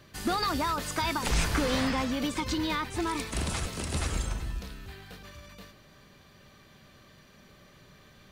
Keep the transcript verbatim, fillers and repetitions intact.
どの矢を使えば福音が指先に集まる。